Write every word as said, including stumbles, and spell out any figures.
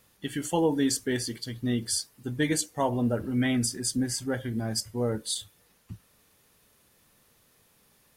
If you follow these basic techniques, the biggest problem that remains is misrecognized words.